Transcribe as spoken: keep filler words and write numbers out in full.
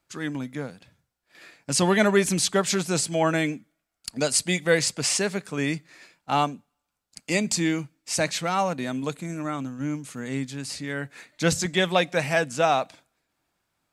extremely good. And so we're going to read some scriptures this morning that speak very specifically um, into sexuality. I'm looking around the room for ages here, just to give like the heads up.